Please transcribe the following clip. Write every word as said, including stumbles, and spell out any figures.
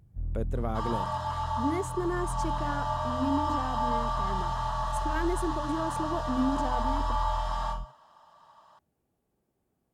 Petr Wagner. Dnes na nás čeká mimořádné téma. Schválně jsem použila slovo mimořádné,